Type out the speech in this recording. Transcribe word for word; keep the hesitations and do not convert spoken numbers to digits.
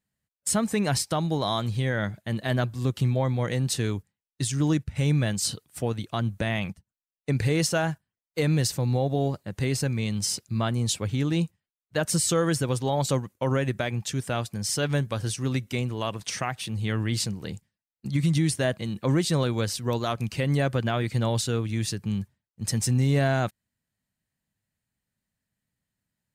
Something I stumbled on here and end up looking more and more into is really payments for the unbanked. M-Pesa, M is for mobile, Pesa means money in Swahili. That's a service that was launched already back in two thousand seven, but has really gained a lot of traction here recently. You can use that in, originally it was rolled out in Kenya, but now you can also use it in, in Tanzania.